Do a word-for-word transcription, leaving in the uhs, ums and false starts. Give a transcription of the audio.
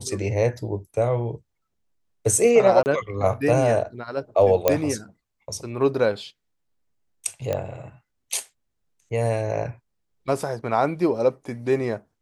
وسيديهات وبتاع و... بس ايه انا انا اكتر قلبت الدنيا، لعبتها. انا اه قلبت والله حصل. الدنيا حصل. ان رود راش يا يا مسحت من عندي وقلبت الدنيا.